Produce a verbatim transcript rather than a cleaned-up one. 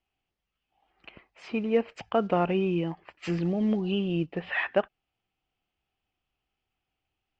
Silya tettqadar-iyi, tettezmumug-iyi-d, teḥdeq.